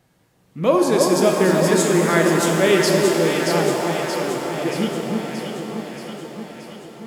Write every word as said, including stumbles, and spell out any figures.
Moses is up there in mystery hiding his face.